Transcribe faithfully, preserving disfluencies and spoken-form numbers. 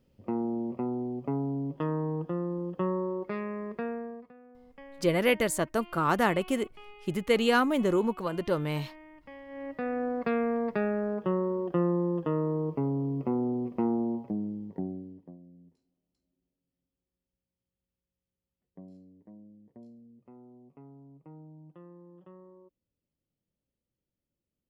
Generator சத்தம் காத அடைக்குது. இது தெரியாம இந்த ரூமுக்கு வந்துட்டோமே.